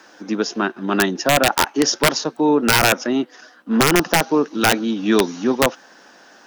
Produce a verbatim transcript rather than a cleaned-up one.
दिवसमा मनाइन्छ र यस वर्षको नारा चाहिँ मानवताको लागि योग योग अफ